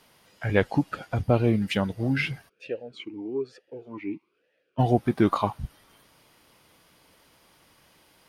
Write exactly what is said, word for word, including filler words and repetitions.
À la coupe apparaît une viande rouge tirant sur le rose orangé, enrobée de gras.